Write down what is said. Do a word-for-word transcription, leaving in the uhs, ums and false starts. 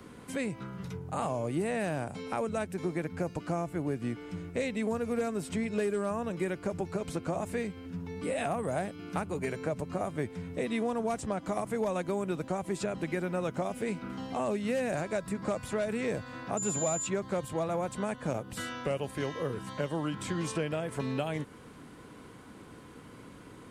Coffee? Oh, yeah. I would like to go get a cup of coffee with you. Hey, do you want to go down the street later on and get a couple cups of coffee? Yeah, all right. I'll go get a cup of coffee. Hey, do you want to watch my coffee while I go into the coffee shop to get another coffee? Oh, yeah. I got two cups right here. I'll just watch your cups while I watch my cups. Battlefield Earth, every Tuesday night from nine...